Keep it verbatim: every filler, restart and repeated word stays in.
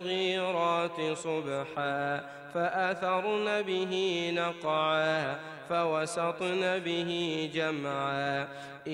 فالمغيرات صبحا فأثرن به نقعا فوسطن به جمعا